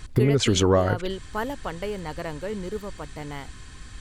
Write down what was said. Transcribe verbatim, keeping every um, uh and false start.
கிழக்கு இந்தியாவில் பல பண்டைய நகரங்கள் நிறுவப்பட்டன.